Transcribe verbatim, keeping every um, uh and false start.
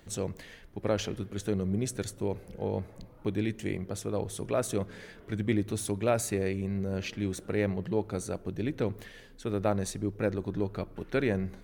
So poprašali tudi pristojno ministrstvo o podelitvi in pa seveda o soglasju, pridobili to soglasje in šli v sprejem odloka za podelitev. Seveda danes je bil predlog odloka potrjen.